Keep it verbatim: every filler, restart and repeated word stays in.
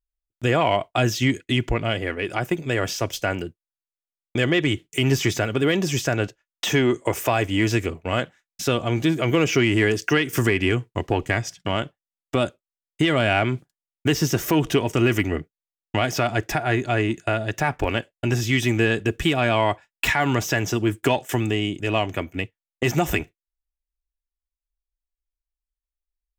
they are, as you, you point out here, right? I think they are substandard. They're maybe industry standard, but they were industry standard two or five years ago, right? So I'm just, I'm going to show you here. It's great for radio or podcast, right? But here I am. This is a photo of the living room, right? So I, ta- I, I, uh, I tap on it, and this is using the, the P I R camera sensor that we've got from the, the alarm company. It's nothing.